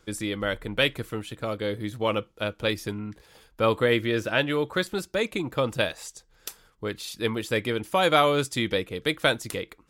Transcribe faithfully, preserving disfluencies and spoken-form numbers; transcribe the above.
is the American baker from Chicago who's won a, a place in Belgravia's annual Christmas baking contest, which in which they're given five hours to bake a big fancy cake.